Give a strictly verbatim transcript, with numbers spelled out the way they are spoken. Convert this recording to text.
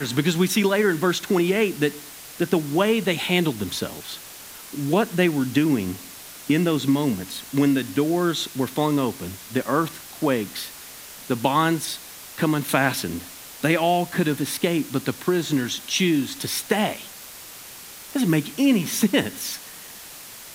because we see later in verse twenty-eight that, that the way they handled themselves, what they were doing in those moments when the doors were flung open, the earth quakes, the bonds come unfastened, they all could have escaped, but the prisoners choose to stay. Doesn't make any sense.